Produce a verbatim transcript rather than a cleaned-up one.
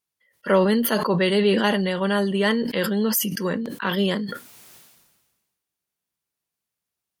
Proventzako bere bigarren egonaldian egingo zituen, agian.